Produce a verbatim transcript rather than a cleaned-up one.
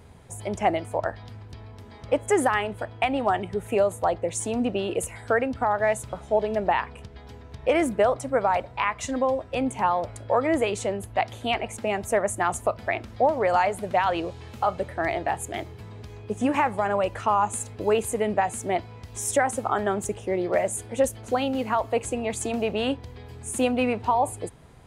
it's intended for. It's designed for anyone who feels like their C M D B is hurting progress or holding them back. It is built to provide actionable intel to organizations that can't expand ServiceNow's footprint or realize the value of the current investment. If you have runaway cost, wasted investment, stress of unknown security risks, or just plain need help fixing your C M D B, C M D B Pulse is